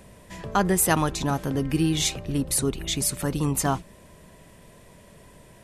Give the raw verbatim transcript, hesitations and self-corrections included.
adesea măcinată de griji, lipsuri și suferință.